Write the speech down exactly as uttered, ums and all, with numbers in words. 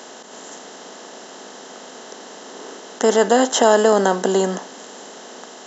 передача алена блин